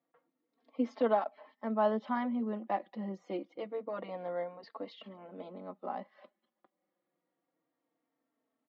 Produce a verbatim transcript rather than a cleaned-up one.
He stood up, and by the time he went back to his seat, everybody in the room was questioning the meaning of life.